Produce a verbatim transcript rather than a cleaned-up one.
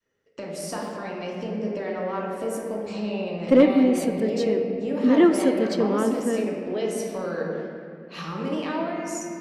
Trebuie să tăcem, mereu să tăcem, altfel